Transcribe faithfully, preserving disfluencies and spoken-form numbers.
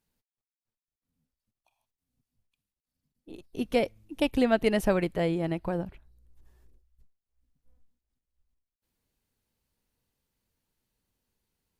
¿Y, y qué, qué clima tienes ahorita ahí en Ecuador?